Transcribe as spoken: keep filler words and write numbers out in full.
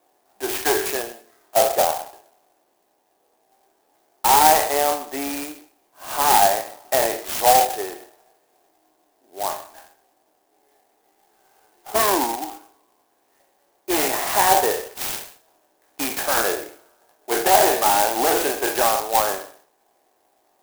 description of God. I am the high and exalted one who inhabits eternity. With that in mind, listen to John one